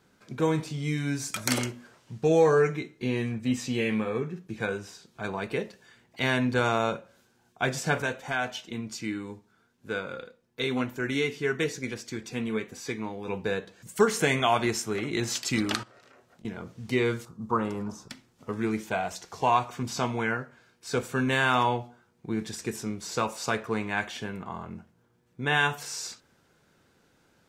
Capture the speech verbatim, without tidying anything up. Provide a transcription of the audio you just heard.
going to use the Borg in V C A mode because I like it, and uh, I just have that patched into the A one thirty-eight here, basically just to attenuate the signal a little bit. First thing, obviously, is to, you know, give Brains a really fast clock from somewhere. So for now, we'll just get some self-cycling action on maths.